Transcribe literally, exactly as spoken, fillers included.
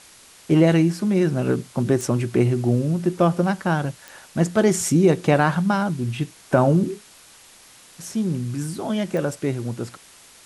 Ele era isso mesmo, era competição de pergunta e torta na cara. Mas parecia que era armado, de tão, assim, bizonha aquelas perguntas.